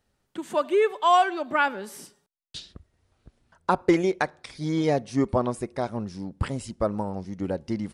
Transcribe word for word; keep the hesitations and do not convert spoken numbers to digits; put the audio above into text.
To forgive all your brothers. Appelez à crier à Dieu pendant ces quarante jours, principalement en vue de la délivrance